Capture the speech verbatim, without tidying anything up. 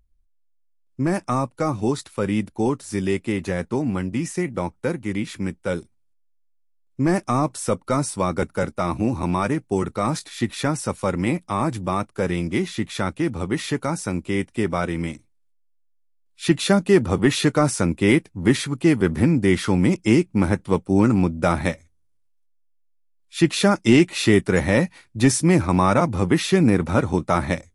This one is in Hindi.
मैं आपका होस्ट फरीदकोट जिले के जैतो मंडी से डॉक्टर गिरीश मित्तल। मैं आप सबका स्वागत करता हूं हमारे पॉडकास्ट शिक्षा सफर में। आज बात करेंगे शिक्षा के भविष्य का संकेत के बारे में। शिक्षा के भविष्य का संकेत विश्व के विभिन्न देशों में एक महत्वपूर्ण मुद्दा है। शिक्षा एक क्षेत्र है जिसमें हमारा भविष्य निर्भर होता है।